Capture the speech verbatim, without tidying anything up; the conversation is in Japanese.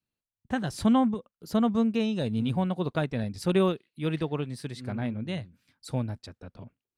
ただそのぶその文献以外に日本のこと書いてないんで、それをよりどころにするしかないので、そうなっちゃったと。